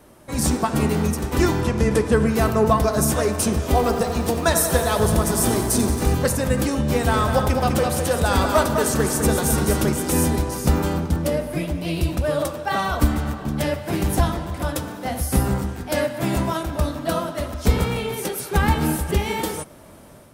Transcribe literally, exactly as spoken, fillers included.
You my enemies, you give me victory. I'm no longer a slave to all of the evil mess that I was once a slave to. Resting in you, and I'm walking my faith till I run this race till I see your faces. Every knee will bow, every tongue confess, everyone will know that Jesus Christ is.